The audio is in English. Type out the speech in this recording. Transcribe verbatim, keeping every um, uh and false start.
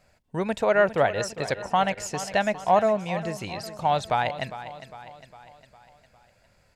Rheumatoid arthritis is a chronic systemic autoimmune disease caused by an